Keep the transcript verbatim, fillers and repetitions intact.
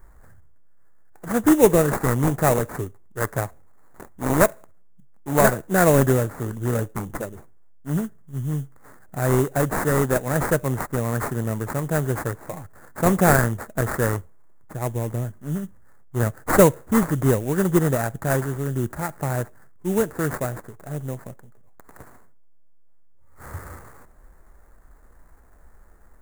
For people who don't understand, me and Kyle like food. Right, Kyle? Yep. Love not, it. Not only do I like food, we like being each other. Mm-hmm. Mm-hmm. I, I'd say that when I step on the scale and I see the number, sometimes I say fuck. Sometimes I say, job well done. Mm-hmm. You know. So here's the deal. We're going to get into appetizers. We're going to do top five. Who went first last week? I have no fucking clue.